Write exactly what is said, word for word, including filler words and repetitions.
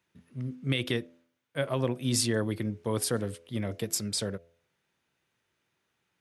make it a little easier, we can both sort of, you know, get some sort of